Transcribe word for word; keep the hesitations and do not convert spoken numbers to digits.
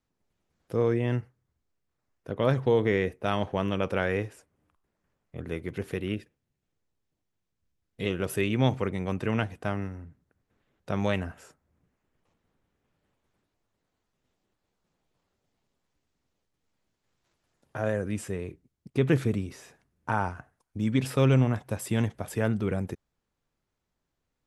¿Todo bien? ¿Te acuerdas del juego que estábamos jugando la otra vez? El de qué preferís. Eh, lo seguimos porque encontré unas que están tan buenas. A ver, dice, ¿qué preferís? A. Vivir solo en una estación espacial durante